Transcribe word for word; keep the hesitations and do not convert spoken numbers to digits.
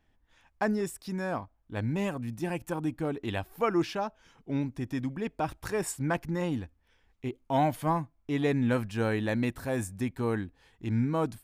Agnès Skinner, la mère du directeur d'école et la folle au chat, ont été doublées par Tress MacNeille. Et enfin, Hélène Lovejoy, la maîtresse d'école, et Maud